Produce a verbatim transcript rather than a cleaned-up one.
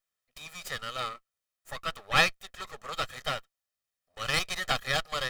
TV चॅनलां फकत वायट तितल्यो खबरो दाखयतात, बरेंय कितें दाखयात मरे.